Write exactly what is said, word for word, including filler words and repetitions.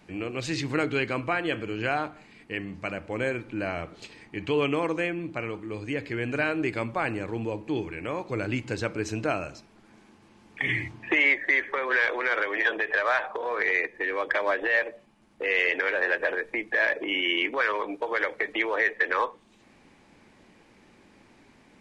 No, no sé si fue un acto de campaña, pero ya eh, para poner la, eh, todo en orden para lo, los días que vendrán de campaña, rumbo a octubre, ¿no? Con las listas ya presentadas. Sí, sí, fue una, una reunión de trabajo, eh, se llevó a cabo ayer, eh, en horas de la tardecita, y bueno, un poco el objetivo es ese, ¿no?